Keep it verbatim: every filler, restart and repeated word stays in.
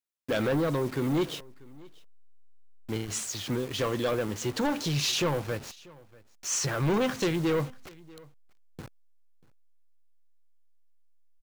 la manière dont ils communiquent, mais je me, j'ai envie de leur dire, mais c'est toi qui es chiant en fait. C'est à mourir tes vidéos.